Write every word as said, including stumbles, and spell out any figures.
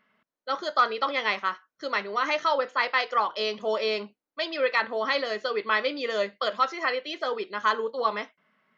แล้วคือตอนนี้ต้องยังไงคะคือหมายถึงว่าให้เข้าเว็บไซต์ไปกรอกเองโทรเองไม่มีบริการโทรให้เลย Service Mind ไม่มีเลยเปิด Hospitality Service นะคะรู้ตัวไหม